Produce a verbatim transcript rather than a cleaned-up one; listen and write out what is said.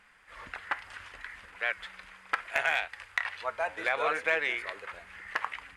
that what are these laboratory all the time?